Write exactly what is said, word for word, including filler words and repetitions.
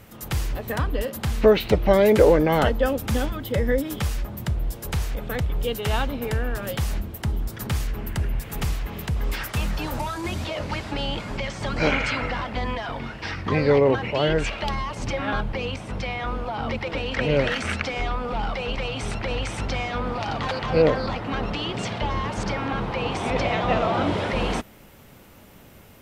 I found it. First to find or not? I don't know, Terry. If I could get it out of here, I... If you wanna get with me, there's some things you gotta know. Need a little pliers. Fast and my bass down low. Bass down low. Bass, bass down low. I like my beats fast and my bass down low.